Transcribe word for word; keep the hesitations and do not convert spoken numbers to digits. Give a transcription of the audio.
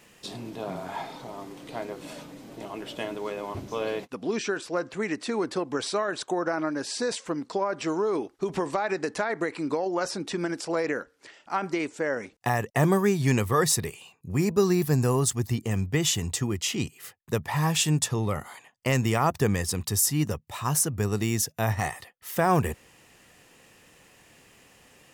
And uh, um, kind of, you know, understand the way they want to play. The Blue Shirts led three to two until Brassard scored on an assist from Claude Giroux, who provided the tie-breaking goal less than two minutes later. I'm Dave Ferry. At Emory University, we believe in those with the ambition to achieve, the passion to learn, and the optimism to see the possibilities ahead. Founded